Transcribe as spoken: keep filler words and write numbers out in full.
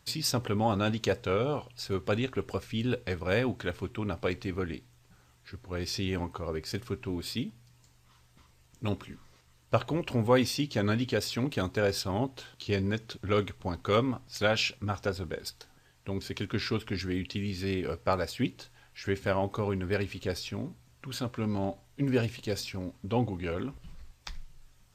Si simplement un indicateur, ça ne veut pas dire que le profil est vrai ou que la photo n'a pas été volée. Je pourrais essayer encore avec cette photo aussi. Non plus. Par contre, on voit ici qu'il y a une indication qui est intéressante, qui est netlog point com slash marthathebest. Donc c'est quelque chose que je vais utiliser par la suite. Je vais faire encore une vérification, tout simplement une vérification dans Google.